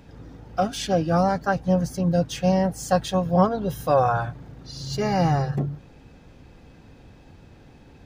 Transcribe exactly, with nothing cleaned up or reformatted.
Oh, shit, y'all act like you never seen no transsexual woman before. Shit.